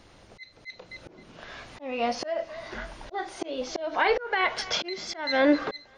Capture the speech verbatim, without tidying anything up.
There we go. So let's see. So if I go back to two seven.